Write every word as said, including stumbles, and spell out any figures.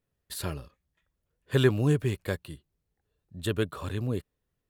ଶାଳ, ହେଲେ ମୁଁ ଏବେ ଏକାକୀ, ଯେବେ ଘରେ ମୁଁ ଏ